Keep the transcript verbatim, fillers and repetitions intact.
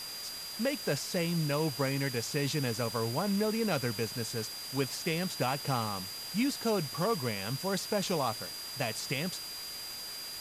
Make the same no-brainer decision as over one million other businesses with Stamps dot com. Use code PROGRAM for a special offer. That's Stamps.